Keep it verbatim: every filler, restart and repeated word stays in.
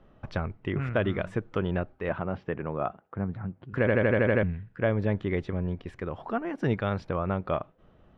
ちゃんっていうふたりがセットになって話してるのがクライムジャンキー、クライムジャンキーが一番人気ですけど、他のやつに関してはなんか